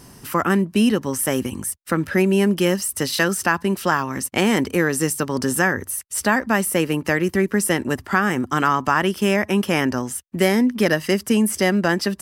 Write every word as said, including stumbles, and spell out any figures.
For unbeatable savings, from premium gifts to show-stopping flowers and irresistible desserts, start by saving thirty-three percent with Prime on all body care and candles. Then get a fifteen-stem bunch of